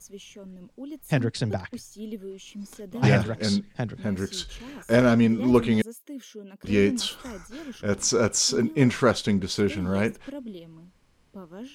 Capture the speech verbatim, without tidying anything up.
Hendrickson back. Yeah, and Hendricks. And I mean, looking at Yates, that's, that's an interesting decision, right?